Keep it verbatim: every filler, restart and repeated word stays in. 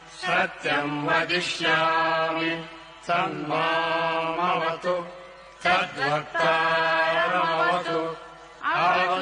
सत्यम् वदिष्यामि तन्मामवतु तद्वक्तारमवतु।